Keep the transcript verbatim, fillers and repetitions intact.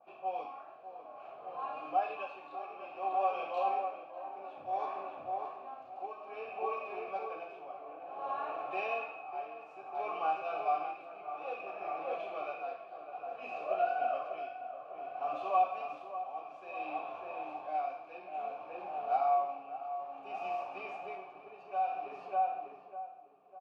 God. Mighty that you told me, don't worry, Lord. Finish God, finish God. Go train, go to make the next one. Then I told myself I need to keep everything to make sure that I at least finish number three. I'm so happy. I want to say, uh, thank you. Thank you. Um, this is this thing to finish that. Finish that.